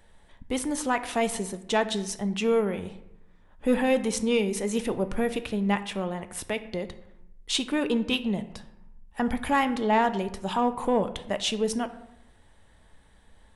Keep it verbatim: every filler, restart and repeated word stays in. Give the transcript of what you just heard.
Business-like faces of judges and jury, who heard this news as if it were perfectly natural and expected, she grew indignant and proclaimed loudly to the whole court that she was not